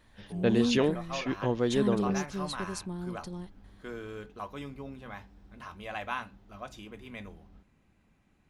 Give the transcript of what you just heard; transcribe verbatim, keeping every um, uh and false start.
La อืม Légion เข้า fut ร้าน envoyée dans ตอนแรก l'Ouest. เข้ามา คือแบบ คือเราก็ยุ่ง ๆ ใช่ไหม มันถามมีอะไรบ้าง เราก็ชี้ไปที่เมนู